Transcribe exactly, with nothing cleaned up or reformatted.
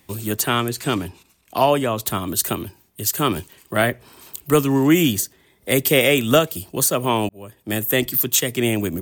Your time is coming. All y'all's time is coming. It's coming, right? Brother Ruiz, a k a. Lucky. What's up, homeboy? Man, thank you for checking in with me.